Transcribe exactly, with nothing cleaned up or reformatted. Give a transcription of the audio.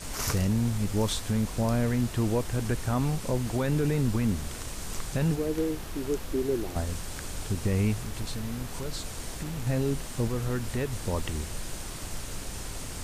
Then it was to inquire into what had become of Gwendoline Wynne, and whether she was still alive. Today it is an inquest being held over her dead body.